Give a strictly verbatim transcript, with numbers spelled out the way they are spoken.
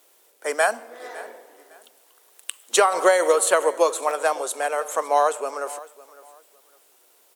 Amen? Amen? John Gray wrote several books. One of them was Men Are From Mars, Women Are From Mars.